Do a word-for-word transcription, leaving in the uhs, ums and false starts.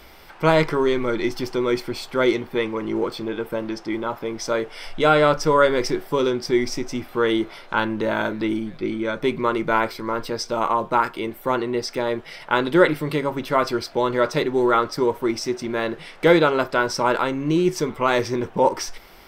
Player career mode is just the most frustrating thing when you're watching the defenders do nothing. So Yaya Toure makes it Fulham two, City three, and uh, the the uh, big money bags from Manchester are back in front in this game. And directly from kickoff, we try to respond here. I take the ball around two or three City men, go down the left hand side. I need some players in the box.